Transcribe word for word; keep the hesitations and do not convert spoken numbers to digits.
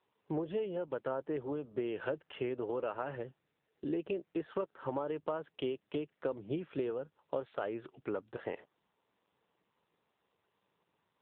मुझे यह बताते हुए बेहद खेद हो रहा है, लेकिन इस वक्त हमारे पास केक के कम ही फ्लेवर और साइज उपलब्ध हैं।